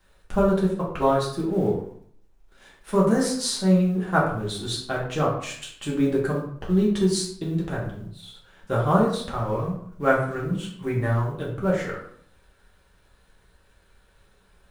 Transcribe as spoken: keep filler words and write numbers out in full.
Superlative applies to all. For this sane happiness is adjudged to be the completest independence, the highest power, reverence, renown, and pleasure.